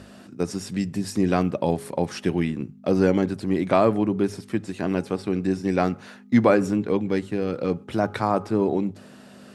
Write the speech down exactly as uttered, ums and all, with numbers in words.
das ist wie Disneyland auf, auf Steroiden. Also er meinte zu mir, egal wo du bist, es fühlt sich an, als was du in Disneyland. Überall sind irgendwelche äh, Plakate und